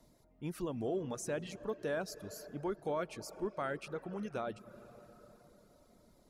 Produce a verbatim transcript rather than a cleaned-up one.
inflamou uma série de protestos e boicotes por parte da comunidade.